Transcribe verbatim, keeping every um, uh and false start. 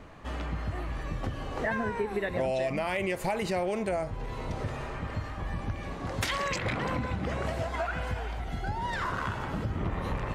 Der andere geht wieder in die Oh Checken. Nein, hier falle ich ja runter.